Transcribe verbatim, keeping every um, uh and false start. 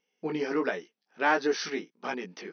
उनीहरूलाई राजश्री भनिन्थ्यो।